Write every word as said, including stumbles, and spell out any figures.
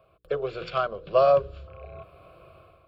It was a time of love,